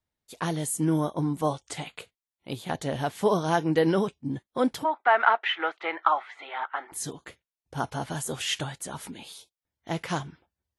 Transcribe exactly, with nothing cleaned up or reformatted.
Alles nur um Vortec. Ich hatte hervorragende Noten und trug beim Abschluss den Aufseheranzug. Papa war so stolz auf mich. Er kam